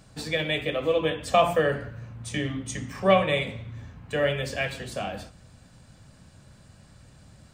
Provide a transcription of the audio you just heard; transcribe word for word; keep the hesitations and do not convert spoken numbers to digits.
This is going to make it a little bit tougher to, to pronate during this exercise.